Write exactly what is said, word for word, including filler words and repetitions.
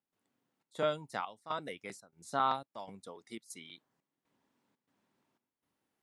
將找返嚟嘅神沙當做貼士